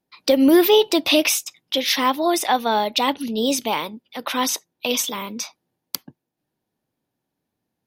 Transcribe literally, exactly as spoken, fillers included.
The movie depicts the travels of a Japanese band across Iceland.